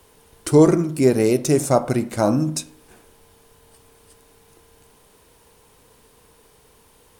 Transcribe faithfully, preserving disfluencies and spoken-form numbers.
Turngerätefabrikant